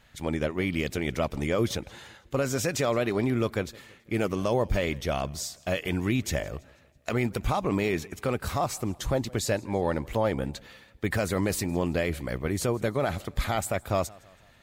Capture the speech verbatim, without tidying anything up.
money that really it's only a drop in the ocean. But as I said to you already, when you look at, you know, the lower paid jobs uh, in retail, I mean, the problem is it's going to cost them twenty percent more in employment because they're missing one day from everybody. So they're going to have to pass that cost